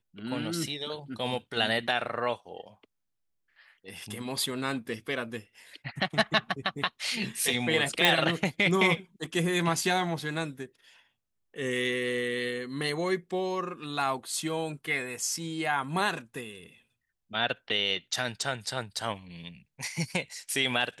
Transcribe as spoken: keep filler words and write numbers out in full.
Mm, conocido como Planeta Rojo. es que emocionante, espérate. Sin Espera, espera, buscar. no, no, es que es demasiado emocionante. Eh, me voy por la opción que decía Marte. Marte, chan, chan, chan, chan. Sí, Marte.